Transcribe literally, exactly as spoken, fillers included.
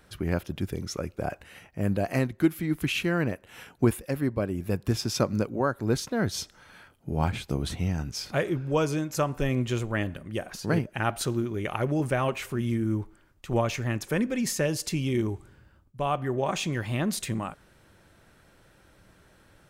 We have to do things like that. And, uh, and good for you for sharing it with everybody that this is something that works. Listeners, wash those hands. I, it wasn't something just random. Yes, right. It, absolutely. I will vouch for you to wash your hands. If anybody says to you, Bob, you're washing your hands too much,